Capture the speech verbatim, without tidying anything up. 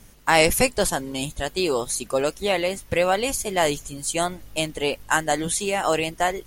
A efectos administrativos y coloquiales prevalece la distinción entre Andalucía oriental